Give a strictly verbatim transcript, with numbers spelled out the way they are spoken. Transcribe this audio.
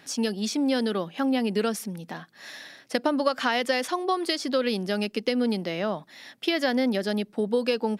징역 이십 년으로 형량이 늘었습니다. 재판부가 가해자의 성범죄 시도를 인정했기 때문인데요. 피해자는 여전히 보복의 공포